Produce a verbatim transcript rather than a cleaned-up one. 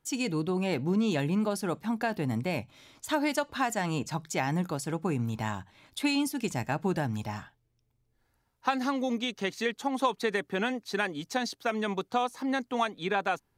시기 노동의 문이 열린 것으로 평가되는데 사회적 파장이 적지 않을 것으로 보입니다. 최인수 기자가 보도합니다. 한 항공기 객실 청소업체 대표는 지난 이천십삼 년부터 삼 년 동안 일하다